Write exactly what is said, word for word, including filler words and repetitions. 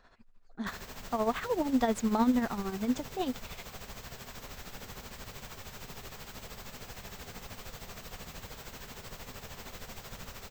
Oh, how one does wander on, and to think...